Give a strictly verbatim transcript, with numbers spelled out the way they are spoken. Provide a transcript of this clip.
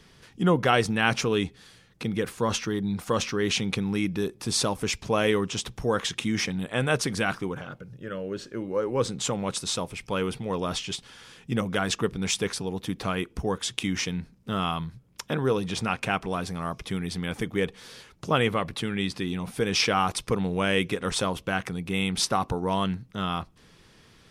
you know, guys naturally can get frustrated, and frustration can lead to, to selfish play or just to poor execution. And that's exactly what happened. You know, it was it, it wasn't so much the selfish play. It was more or less just, you know, guys gripping their sticks a little too tight, poor execution, um, and really just not capitalizing on our opportunities. I mean, I think we had plenty of opportunities to, you know, finish shots, put them away, get ourselves back in the game, stop a run. Uh,